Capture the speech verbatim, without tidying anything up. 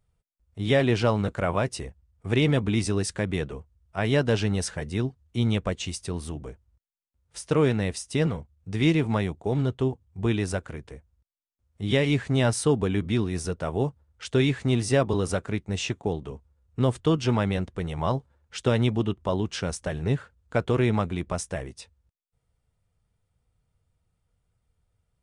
Я лежал на кровати, время близилось к обеду, а я даже не сходил и не почистил зубы. Встроенные в стену, двери в мою комнату были закрыты. Я их не особо любил из-за того, что их нельзя было закрыть на щеколду, но в тот же момент понимал, что они будут получше остальных, которые могли поставить.